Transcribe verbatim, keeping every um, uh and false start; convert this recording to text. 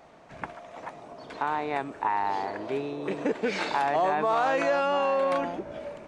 I am Ali. On my own.